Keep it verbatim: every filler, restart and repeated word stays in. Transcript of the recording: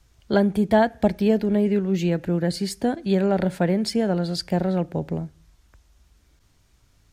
L'entitat partia d'una ideologia progressista i era la referència de les esquerres al poble.